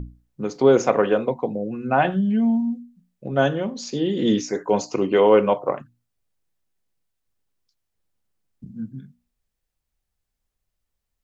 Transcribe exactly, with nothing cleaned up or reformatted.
Lo estuve desarrollando como un año, un año, sí, y se construyó en otro año. Ujú.